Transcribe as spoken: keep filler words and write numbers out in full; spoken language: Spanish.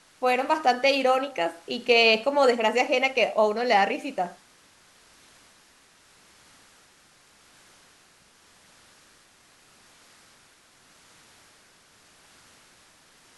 fueron bastante irónicas y que es como desgracia ajena que a uno le da risita.